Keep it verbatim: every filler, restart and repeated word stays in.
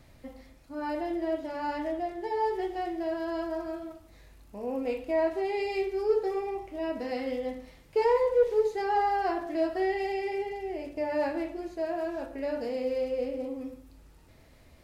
Oh, mais qu'avez-vous donc, la belle? Qu'avez-vous à pleurer? Qu'avez-vous à pleurer?